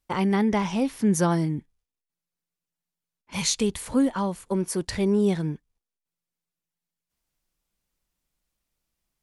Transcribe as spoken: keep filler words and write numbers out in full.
einander helfen sollen. Er steht früh auf, um zu trainieren.